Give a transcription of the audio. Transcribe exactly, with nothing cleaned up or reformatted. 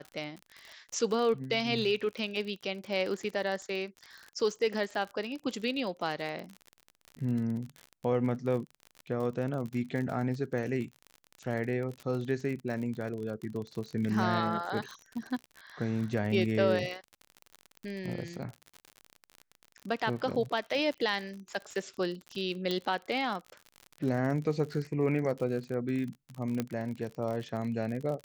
आते हैं। सुबह उठते हैं, हम्म। लेट उठेंगे, वीकेंड है, उसी तरह से सोचते घर साफ करेंगे, कुछ भी नहीं हो पा रहा है। हम्म। और मतलब क्या होता है ना, वीकेंड आने से पहले ही फ्राइडे और थर्सडे से ही प्लानिंग चालू हो जाती है, दोस्तों से मिलना है या हाँ। फिर कहीं ये जाएंगे, तो है। हम्म। ऐसा। बट तो आपका हो पाता है ये प्लान सक्सेसफुल कि मिल पाते हैं आप? प्लान तो सक्सेसफुल हो नहीं पाता। जैसे अभी हमने प्लान किया था आज शाम जाने का,